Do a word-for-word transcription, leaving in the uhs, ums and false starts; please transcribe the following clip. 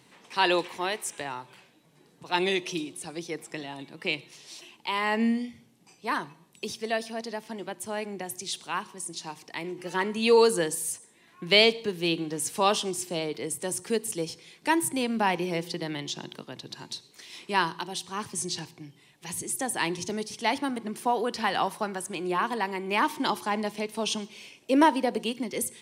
Carlo-Kreuzberg. Wrangelkiez, habe ich jetzt gelernt. Okay. Ähm, ja, ich will euch heute davon überzeugen, dass die Sprachwissenschaft ein grandioses, weltbewegendes Forschungsfeld ist, das kürzlich ganz nebenbei die Hälfte der Menschheit gerettet hat. Ja, aber Sprachwissenschaften, was ist das eigentlich? Da möchte ich gleich mal mit einem Vorurteil aufräumen, was mir in jahrelanger nervenaufreibender Feldforschung immer wieder begegnet ist.